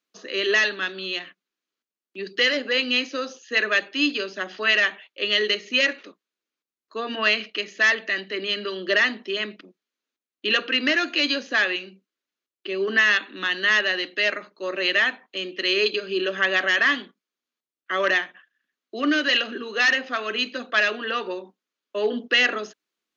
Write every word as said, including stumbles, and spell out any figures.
el alma mía. Y ustedes ven esos cervatillos afuera en el desierto, cómo es que saltan teniendo un gran tiempo. Y lo primero que ellos saben, que una manada de perros correrá entre ellos y los agarrarán. Ahora, uno de los lugares favoritos para un lobo o un perro